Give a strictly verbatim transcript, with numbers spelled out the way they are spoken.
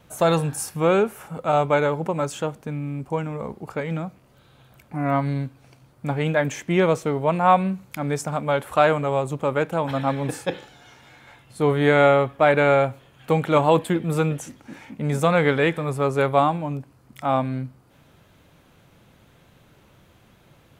zweitausendzwölf äh, bei der Europameisterschaft in Polen oder Ukraine. Ähm, nach irgendeinem Spiel, was wir gewonnen haben. Am nächsten Tag hatten wir halt frei und da war super Wetter und dann haben wir uns, so wie wir beide dunkle Hauttypen sind, in die Sonne gelegt und es war sehr warm und ähm,